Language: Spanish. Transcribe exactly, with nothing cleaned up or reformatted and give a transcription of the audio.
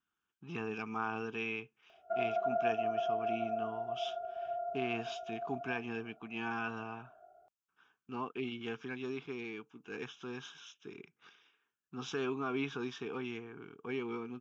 Día de la Madre, el cumpleaños de mis sobrinos, este, el cumpleaños de mi cuñada, ¿no? Y al final yo dije, puta, esto es, este, no sé, un aviso, dice, oye, oye, weón, no